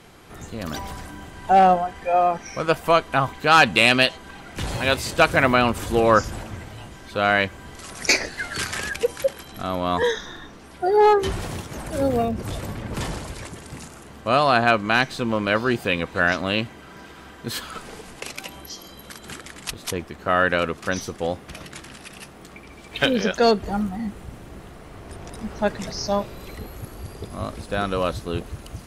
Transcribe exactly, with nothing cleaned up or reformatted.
Damn it. Oh my gosh. What the fuck? Oh, god damn it. I got stuck under my own floor. Sorry. Oh well. Oh well. Well, I have maximum everything apparently. Just take the card out of principle. Use a gold gun, man. I'm fucking assault. Well, it's down to us, Luke.